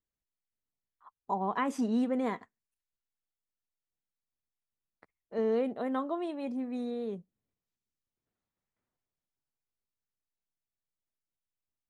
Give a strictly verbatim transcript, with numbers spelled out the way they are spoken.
อ๋อไอฉีอีปะเนี่ยเอ้ยเอ้ยน้องก็มีวีทีวี